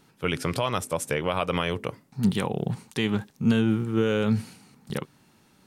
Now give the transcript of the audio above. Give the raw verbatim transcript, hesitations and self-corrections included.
för att liksom ta nästa steg, vad hade man gjort då? Ja, det är nu... Eh, ja.